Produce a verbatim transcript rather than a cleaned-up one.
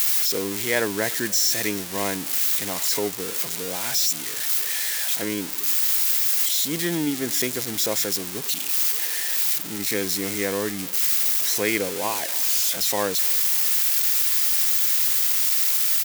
So he had a record-setting run in October of last year. I mean, he didn't even think of himself as a rookie because, you know, he had already played a lot as far as